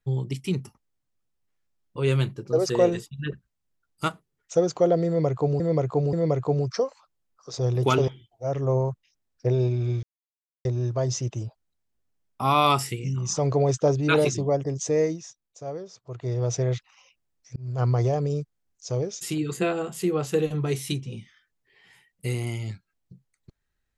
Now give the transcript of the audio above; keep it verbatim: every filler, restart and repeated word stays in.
distinto, obviamente. ¿Sabes Entonces, cuál? decirle, ah, ¿Sabes cuál a mí me marcó, mu- me marcó, mu- me marcó mucho? O sea, el hecho ¿cuál? de jugarlo, el, el Vice City. Ah, sí, Y no, son como estas vibras clásico. igual del seis, ¿sabes? Porque va a ser en- a Miami, ¿sabes? Sí, o sea, sí, va a ser en Vice City. Eh,